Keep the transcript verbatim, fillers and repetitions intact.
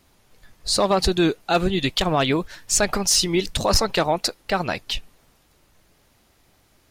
cent vingt-deux avenue de Kermario, cinquante-six mille trois cent quarante Carnac